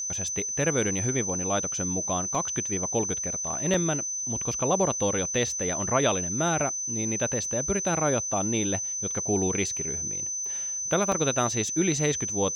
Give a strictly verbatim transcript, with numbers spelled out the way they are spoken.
Terveyden ja hyvinvoinnin laitoksen mukaan kaksikymmentä kolmekymmentä kertaa enemmän, mutta koska laboratoriotestejä on rajallinen määrä, niin niitä testejä pyritään rajoittamaan niille, jotka kuuluu riskiryhmiin. Tällä tarkoitetaan siis yli seitsemänkymmentävuotiaita